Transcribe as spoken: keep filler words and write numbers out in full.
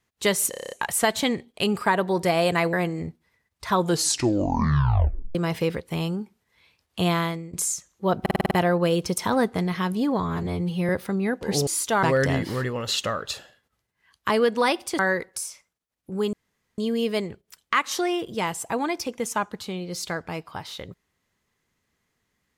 just such an incredible day. And I went and tell the story, my favorite thing. And what better way to tell it than to have you on and hear it from your perspective? Where do you, where do you want to start? I would like to start when you even, actually, yes, I want to take this opportunity to start by a question.